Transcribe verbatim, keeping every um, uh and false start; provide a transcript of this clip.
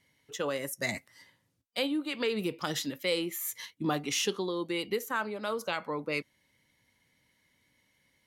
Put your ass back. And you get maybe get punched in the face. You might get shook a little bit. This time your nose got broke, baby.